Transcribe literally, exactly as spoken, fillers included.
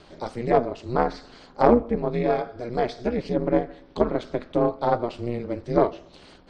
afiliados más a último día del mes de diciembre con respecto a dos mil veintidós.